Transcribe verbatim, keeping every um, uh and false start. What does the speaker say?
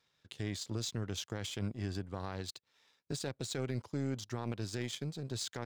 In case listener discretion is advised. This episode includes dramatizations and discussion